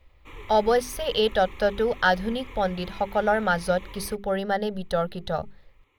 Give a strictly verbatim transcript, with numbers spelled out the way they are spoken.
অৱশ্যে এই তত্ত্বটো আধুনিক পণ্ডিতসকলৰ মাজত কিছু পৰিমাণে বিতৰ্কিত।